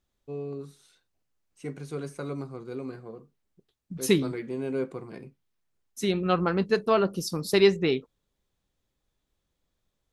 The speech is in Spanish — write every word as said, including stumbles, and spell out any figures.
Pues, siempre suele estar lo mejor de lo mejor, pues cuando Sí, hay dinero de por medio. sí, normalmente todas las que son series de